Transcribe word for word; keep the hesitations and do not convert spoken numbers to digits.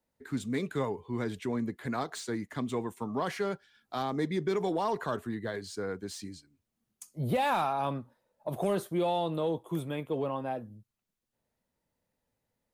Kuzmenko, who has joined the Canucks. Uh, he comes over from Russia. Uh, maybe a bit of a wild card for you guys uh, this season. Yeah. Um, of course, we all know Kuzmenko went on that